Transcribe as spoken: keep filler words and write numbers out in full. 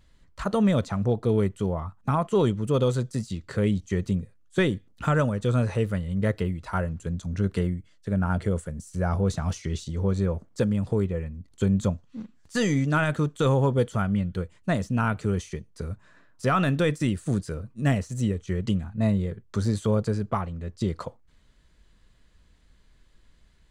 他都没有强迫各位做啊，然后做与不做都是自己可以决定的，所以他认为就算是黑粉也应该给予他人尊重，就是给予这个 Nana Q 的粉丝啊，或想要学习或是有正面获益的人尊重、嗯、至于 Nana Q 最后会不会出来面对，那也是 Nana Q 的选择，只要能对自己负责，那也是自己的决定啊，那也不是说这是霸凌的借口。